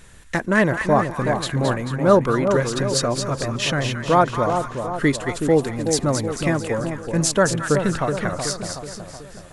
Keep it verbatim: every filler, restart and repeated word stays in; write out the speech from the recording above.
At nine o'clock the next morning, Melbury dressed himself up in shining broadcloth, Priest was folding and smelling of camphor, and started for Hintock House.